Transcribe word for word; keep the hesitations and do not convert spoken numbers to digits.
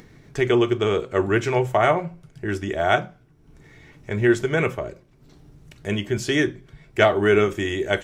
take a look at the original file. Here's the add, and here's the minified. And you can see it got rid of the extra